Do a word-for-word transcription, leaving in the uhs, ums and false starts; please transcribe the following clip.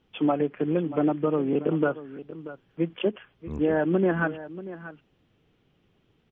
ሶማሌ ክልል በነበረው የድንበር ግጭት የምን ያህል ምን ያህል